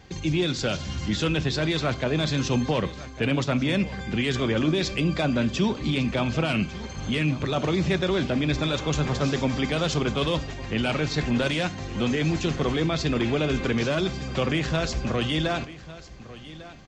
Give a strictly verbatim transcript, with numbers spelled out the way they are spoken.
y Bielsa, y son necesarias las cadenas en Somport. Tenemos también riesgo de aludes en Candanchú y en Canfrán. Y en la provincia de Teruel también están las cosas bastante complicadas, sobre todo en la red secundaria, donde hay muchos problemas en Orihuela del Tremedal, Torrijas, Royela...